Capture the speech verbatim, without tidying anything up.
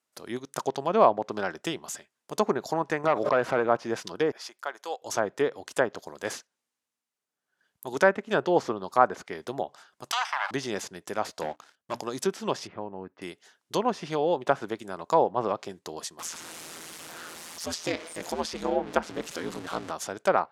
といったことまでは求められていません。特にこの点が誤解されがちですので、しっかりと押さえておきたいところです。具体的にはどうするのかですけれども、当社のビジネスに照らすと、このいつつの指標のうち、どの指標を満たすべきなのかをまずは検討します。そして、この指標を満たすべきというふうに判断されたら、